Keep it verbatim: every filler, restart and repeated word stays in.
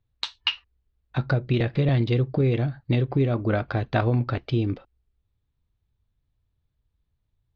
Akapiira k'erangi erikwera n'erikwiragura kataho omu katimba.